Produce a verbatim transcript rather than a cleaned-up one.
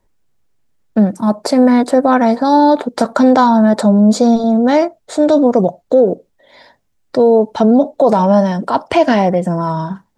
응, 아침에 출발해서 도착한 다음에 점심을 순두부로 먹고 또 밥 먹고 나면은 카페 가야 되잖아.